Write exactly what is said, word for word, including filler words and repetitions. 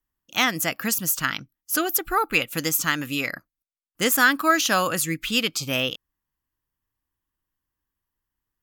ends at Christmas time, so it's appropriate for this time of year. This encore show is repeated today